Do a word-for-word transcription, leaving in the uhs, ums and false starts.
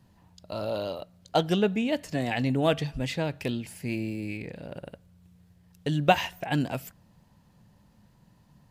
آآ أغلبيتنا يعني نواجه مشاكل في آه، البحث عن أف